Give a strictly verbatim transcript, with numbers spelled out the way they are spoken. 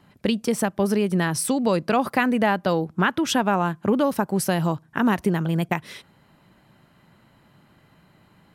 Príďte sa pozrieť na súboj troch kandidátov Matúša Valla, Rudolfa Kusého a Martina Mlyneka.